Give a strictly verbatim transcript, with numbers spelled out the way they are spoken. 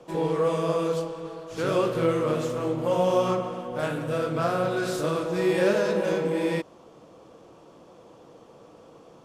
for us. Shelter us from harm and the malice of the enemy.